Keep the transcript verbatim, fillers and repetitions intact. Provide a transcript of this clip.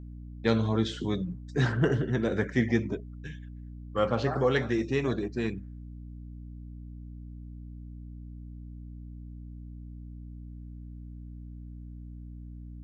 يا نهار اسود. لا ده كتير جدا. ما فعشان كده بقول لك دقيقتين ودقيقتين.